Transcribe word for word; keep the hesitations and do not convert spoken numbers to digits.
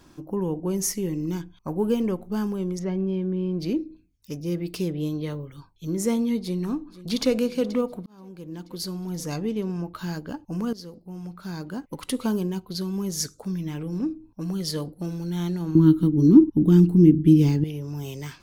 mukulu ogw'ensi yonna ogugenda okubaamu emizannyo emingi egy'ebika eby'enjawulo. Emizannyo gino gitegekeddwa okubaawo ng'ennaku z'omwezi abiri mu mukaaga omwezi ogw'omukaaga okutuuka ng'ennaku z'omwezi kkumi na lumu omwezi ogw'omunaana omwaka guno ogwa nkumi bbiri abiri mu ena.